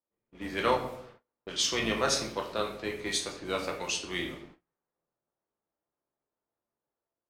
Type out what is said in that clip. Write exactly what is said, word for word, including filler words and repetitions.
lideró el sueño más importante que esta ciudad ha construido.